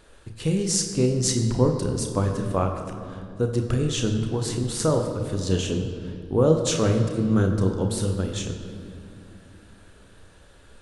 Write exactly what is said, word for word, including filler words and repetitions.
The case gains importance by the fact that the patient was himself a physician well trained in mental observation.